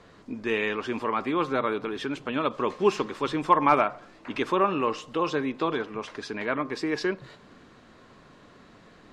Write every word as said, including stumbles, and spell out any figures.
de los informativos de Radio Televisión Española propuso que fuese informada y que fueron los dos editores los que se negaron que siguiesen,